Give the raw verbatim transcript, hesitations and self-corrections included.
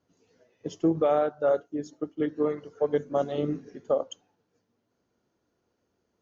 "It's too bad that he's quickly going to forget my name," he thought.